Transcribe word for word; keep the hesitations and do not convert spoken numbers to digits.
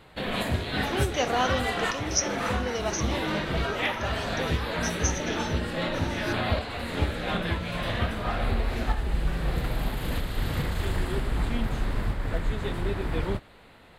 Fue enterrado en el pequeño santuario de Basmul, en el departamento de Hooks-String.